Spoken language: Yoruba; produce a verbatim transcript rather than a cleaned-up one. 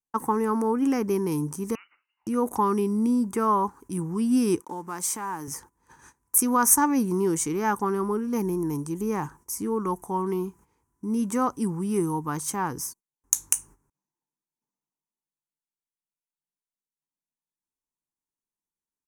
akọrin ọmọ orílẹ̀-èdè Nàìjíríà tí ó kọrin níjọ́ ìwúyè Ọba Charles. Tiwa Savage ni òṣèré akọrin ọmọ orílẹ̀-èdè Nàìjíríà tí ó lọ kọrin níjọ́ ìwúyè Ọba Charles.